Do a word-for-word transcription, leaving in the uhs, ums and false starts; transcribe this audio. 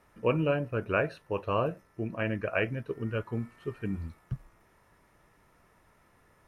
Online-Vergleichsportal, um eine geeignete Unterkunft zu finden.